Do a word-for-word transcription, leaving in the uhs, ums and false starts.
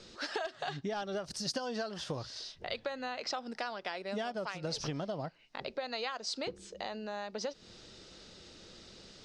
Ja, nou, stel jezelf eens voor. Ja, ik, ben, uh, ik zal van de camera kijken. Ja, dat, dat is prima, dat mag. Ja, ik ben uh, Jade Smit en uh, ik ben zes...